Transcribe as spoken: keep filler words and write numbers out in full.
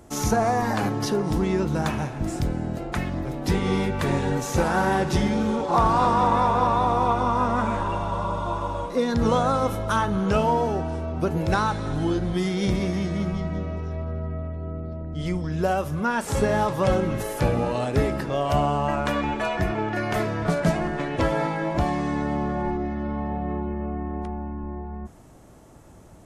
Sad to realize that deep inside you are in love, I know, but not with me. You love my seven forty car.